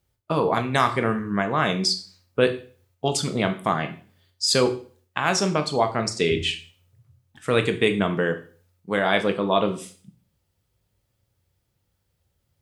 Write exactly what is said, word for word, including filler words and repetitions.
oh, I'm not going to remember my lines, but ultimately I'm fine. So as I'm about to walk on stage for like a big number where I have like a lot of